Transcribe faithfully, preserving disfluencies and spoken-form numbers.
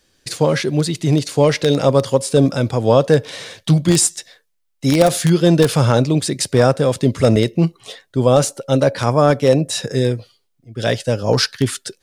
muss ich dich nicht vorstellen, aber trotzdem ein paar Worte. Du bist der führende Verhandlungsexperte auf dem Planeten. Du warst Undercover-Agent äh, im Bereich der Rauschgift,